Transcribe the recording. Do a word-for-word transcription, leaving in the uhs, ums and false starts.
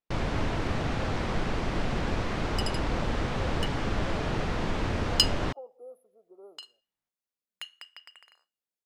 Contexto de igreja.